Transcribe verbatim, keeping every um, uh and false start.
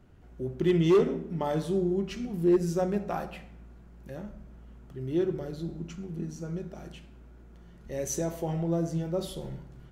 O primeiro mais o último vezes a metade. Né? Primeiro mais o último vezes a metade. Essa é a formulazinha da soma.